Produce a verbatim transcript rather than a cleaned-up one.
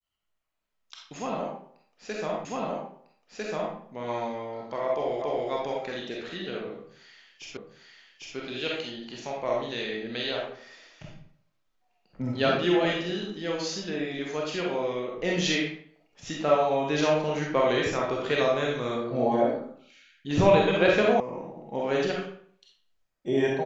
Voilà, c'est ça, voilà, c'est ça. Ben, par rapport au, au rapport qualité-prix, euh, je peux te dire qu'ils qu'ils sont parmi les, les meilleurs. Il y a B Y D, il y a aussi les, les voitures euh, M G. Si tu as déjà entendu parler, c'est à peu près la même. euh, Ouais. Ils ont les mêmes références, on va dire. Et